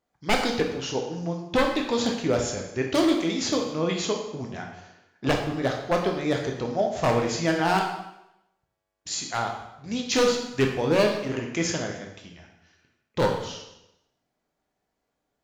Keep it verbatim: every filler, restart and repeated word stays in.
Macri te puso un montón de cosas que iba a hacer. De todo lo que hizo, no hizo una. Las primeras cuatro medidas que tomó favorecían a, a nichos de poder y riqueza en Argentina. Todos.